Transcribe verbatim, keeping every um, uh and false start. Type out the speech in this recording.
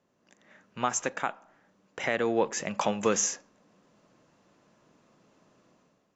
Mastercard Pedal Works and Converse